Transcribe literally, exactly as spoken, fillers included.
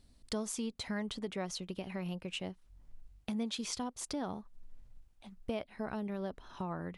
Dulcie turned to the dresser to get her handkerchief, and then she stopped still and bit her underlip hard.